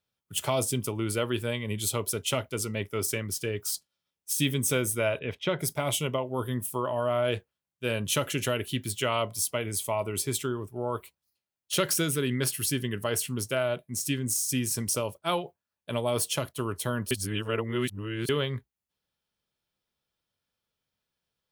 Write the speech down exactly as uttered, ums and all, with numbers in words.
which caused him to lose everything, and he just hopes that Chuck doesn't make those same mistakes. Steven says that if Chuck is passionate about working for R I, then Chuck should try to keep his job despite his father's history with Rourke. Chuck says that he missed receiving advice from his dad, and Steven sees himself out and allows Chuck to return to what he was doing.